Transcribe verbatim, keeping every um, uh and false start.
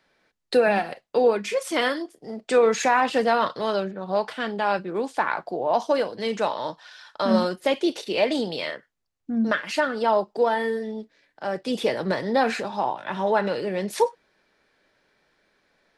对，我之前嗯就是刷社交网络的时候看到，比如法国会有那种，嗯呃，在地铁里面嗯马上要关呃地铁的门的时候，然后外面有一个人嗖